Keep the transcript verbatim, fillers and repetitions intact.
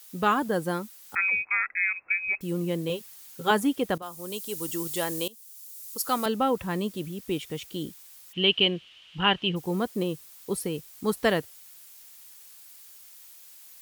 बाद अज़ां यूनियन ने गाजी के तबाह होने की वजूह जानने, उसका मलबा उठाने की भी पेशकश की, लेकिन भारतीय हुकूमत ने उसे मुस्तरद